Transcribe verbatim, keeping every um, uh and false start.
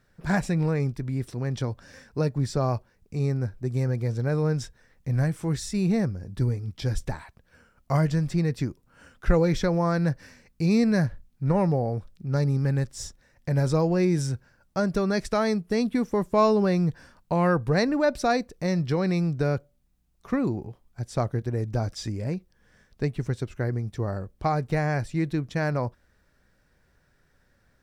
passing lane to be influential like we saw in the game against the Netherlands, and I foresee him doing just that. Argentina two, Croatia one in normal ninety minutes. And as always, until next time, thank you for following our brand new website and joining the crew at soccer today dot c a. Thank you for subscribing to our podcast, YouTube channel,